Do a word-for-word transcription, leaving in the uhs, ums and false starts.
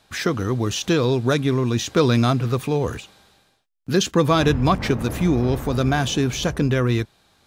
sugar were still regularly spilling onto the floors. This provided much of the fuel for the massive secondary